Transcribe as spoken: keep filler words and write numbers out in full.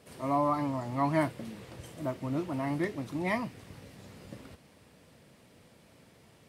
lâu lâu ăn là ngon ha. Đợt mùa nước mình ăn riết mình cũng ngán.